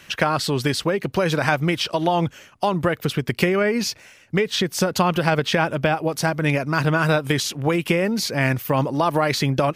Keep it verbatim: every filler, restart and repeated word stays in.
Castles this week. A pleasure to have Mitch along on Breakfast with the Kiwis. Mitch, it's uh, time to have a chat about what's happening at Matamata this weekend. And from love racing dot